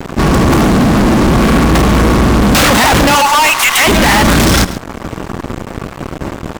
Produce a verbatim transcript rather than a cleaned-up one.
You have no right to take that!